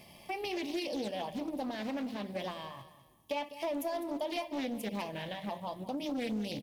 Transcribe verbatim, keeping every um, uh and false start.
ไม่มีวิธีอื่นเลยหรอที่มึงจะมาให้มันทันเวลาแก๊ปแคนเซิลมึงก็เรียกวินสิแถวนั้นนะแถวหอมก็มีวินนี่